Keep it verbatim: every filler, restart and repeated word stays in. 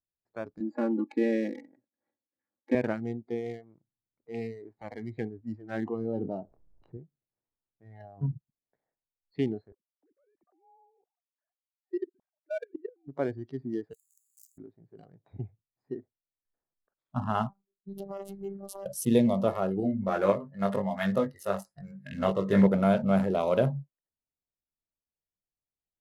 estar pensando que, que realmente eh, estas religiones dicen algo de verdad, ¿sí? Eh, um, sí, no sé, me parece que sí es eso, sinceramente. Sí. Ajá. Si le encontrás algún valor en otro momento, quizás en, en otro tiempo que no es, no es el ahora.